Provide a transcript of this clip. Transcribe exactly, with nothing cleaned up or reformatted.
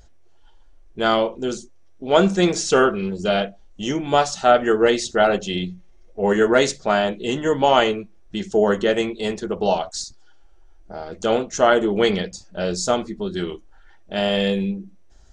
Now, there's one thing certain is that you must have your race strategy or your race plan in your mind before getting into the blocks. Uh, don't try to wing it, as some people do. And